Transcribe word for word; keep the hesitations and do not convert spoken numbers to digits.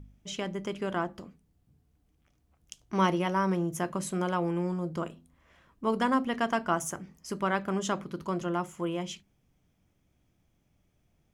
și a deteriorat-o. Maria l-a amenințat că sună la unu unu doi. Bogdan a plecat acasă, supărat că nu și-a putut controla furia și